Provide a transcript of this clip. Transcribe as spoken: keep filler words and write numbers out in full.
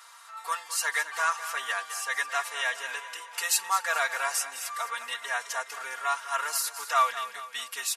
Kun sagantaa fayyaati. Sagantaa fayyaa jalatti keessummaa garaa garaa isiniif qabannee dhiyaachaa turreerraa har'as kutaa waliin dubbii keessummaa